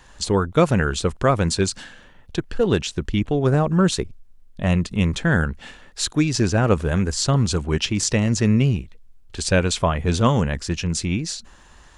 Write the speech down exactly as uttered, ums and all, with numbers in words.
or governors of provinces to pillage the people without mercy, and, in turn, squeezes out of them the sums of which he stands in need, to satisfy his own exigencies